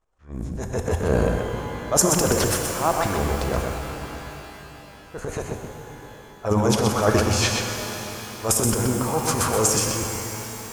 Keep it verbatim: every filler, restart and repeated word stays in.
Was macht der Begriff Papio mit dir? Also manchmal frage ich mich, was in deinem Kopf vor sich geht.